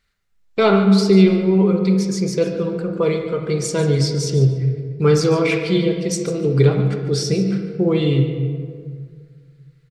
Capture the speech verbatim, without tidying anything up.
Cara, não sei, eu, eu tenho que ser sincero que eu nunca parei para pensar nisso, assim. Mas eu acho que a questão do gráfico sempre foi